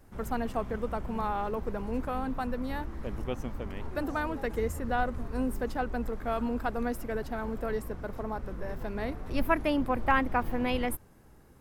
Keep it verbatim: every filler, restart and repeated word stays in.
Persoane și-au pierdut acum locul de muncă în pandemie. Pentru că sunt femei. Pentru mai multe chestii, dar în special pentru că munca domestică de cele mai multe ori este performată de femei. E foarte important ca femeile